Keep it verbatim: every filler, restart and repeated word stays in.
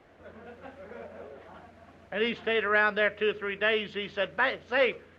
And he stayed around there two or three days. He said, say,